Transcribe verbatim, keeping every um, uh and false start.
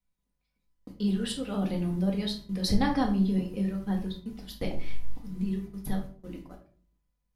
Iruzur horren ondorioz, dozenaka milioi euro galdu dituzte diru-kutxa publikoak.